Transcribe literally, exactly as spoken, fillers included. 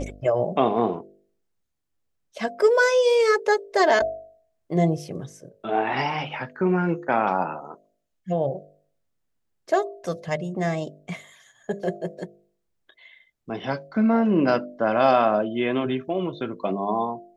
ですよ。うんうん。ひゃくまんえん当たったら何します？えー、ひゃくまんか。そう。ちょっと足りない。まあ、ひゃくまんだったら家のリフォームするかな。